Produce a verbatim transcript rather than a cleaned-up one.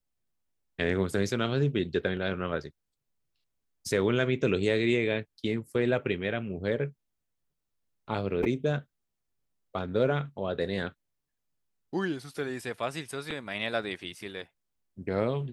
Eh, como usted me hizo una fácil, pues yo también le voy a dar una fácil. Según la mitología griega, ¿quién fue la primera mujer? ¿Afrodita, Pandora o Atenea? Uy, eso usted le dice fácil, socio, imagine las difíciles. Yo